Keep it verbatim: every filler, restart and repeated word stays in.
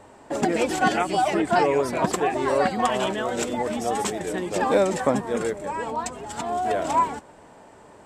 You mind emailing me? Yeah, that's fine.